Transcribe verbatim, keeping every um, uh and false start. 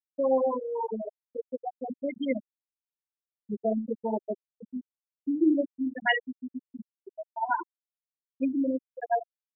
Então, tipo, cinco minutos de trabalho que eu falar, cinco minutos de trabalho